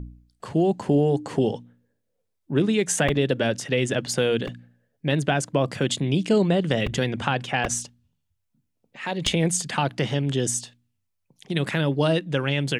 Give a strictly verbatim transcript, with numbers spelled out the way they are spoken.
Cool, cool, cool. Really excited about today's episode. Men's basketball coach Niko Medved joined the podcast. Had a chance to talk to him just, you know, kind of what the Rams are